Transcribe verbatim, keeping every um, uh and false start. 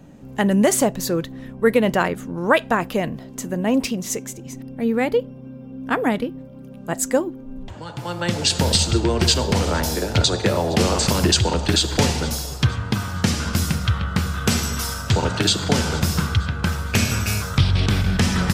And in this episode, we're going to dive right back in to the nineteen sixties. Are you ready? I'm ready. Let's go. My, my main response to the world is not one of anger. As I get older, I find it's one of disappointment. One of disappointment.